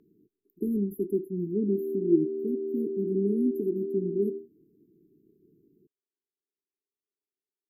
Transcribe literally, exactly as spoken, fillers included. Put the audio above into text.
C'était une jolie fille très très élémentaire avec une boîte